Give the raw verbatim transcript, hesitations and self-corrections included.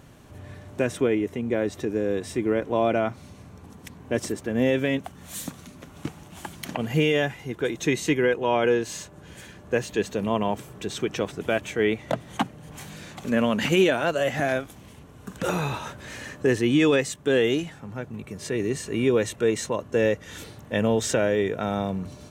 That's where your thing goes to the cigarette lighter. That's just an air vent. On here, you've got your two cigarette lighters. That's just an on-off to switch off the battery. And then on here, they have, oh, there's a U S B. I'm hoping you can see this, a U S B slot there, and also um,